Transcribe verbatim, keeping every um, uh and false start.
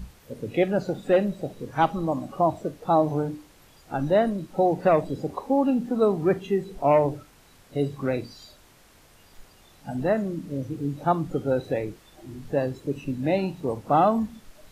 the forgiveness of sins that would happen on the cross of Calvary. And then Paul tells us, according to the riches of his grace. And then he comes to verse eight, and he says, which he made to abound